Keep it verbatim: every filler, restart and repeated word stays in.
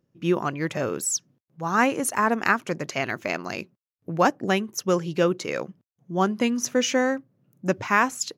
keep you on your toes. Why is Adam after the Tanner family? What lengths will he go to? One thing's for sure, the past